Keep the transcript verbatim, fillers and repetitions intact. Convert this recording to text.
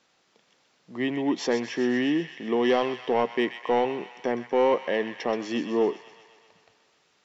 Greenwood Sanctuary Loyang Tua Pek Kong Temple and Transit Road